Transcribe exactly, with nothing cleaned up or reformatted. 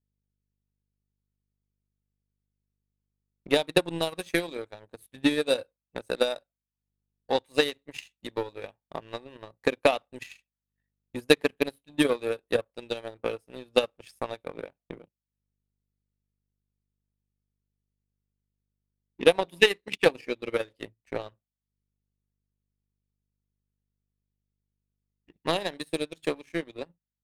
Ya bir de bunlarda şey oluyor kanka. Stüdyoya da mesela otuza yetmiş gibi oluyor. Anladın mı? kırka altmış. yüzde kırkını stüdyo oluyor yaptığın dövmenin parasını. yüzde altmışı sana kalıyor gibi. İrem otuza yetmiş çalışıyordur belki şu an. Aynen bir süredir çalışıyor bir de.